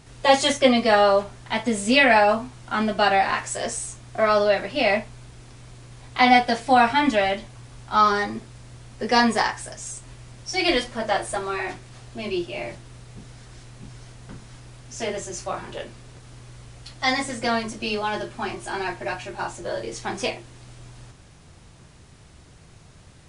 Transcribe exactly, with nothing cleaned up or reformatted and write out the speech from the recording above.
that's just going to go at the zero on the butter axis, or all the way over here, and at the four hundred on the guns axis. So you can just put that somewhere, maybe here. Say this is four hundred. And this is going to be one of the points on our production possibilities frontier.